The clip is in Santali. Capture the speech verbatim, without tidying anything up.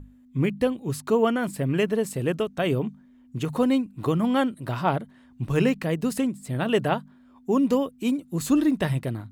ᱢᱤᱫᱴᱟᱝ ᱩᱥᱠᱟᱹᱣᱟᱱᱟᱜ ᱥᱮᱢᱞᱮᱫ ᱨᱮ ᱥᱮᱞᱮᱫᱚᱜ ᱛᱟᱭᱚᱢ ᱡᱚᱠᱷᱚᱱ ᱤᱧ ᱜᱚᱱᱚᱝᱟᱱ ᱜᱟᱦᱟᱨ ᱵᱷᱟᱹᱞᱟᱹᱭ ᱠᱟᱹᱭᱫᱩᱥ ᱤᱧ ᱥᱮᱬᱟ ᱞᱮᱫᱟ ᱩᱱᱫᱚ ᱤᱧ ᱩᱥᱩᱞ ᱨᱤᱧ ᱛᱟᱦᱮᱸ ᱠᱟᱱᱟ ᱾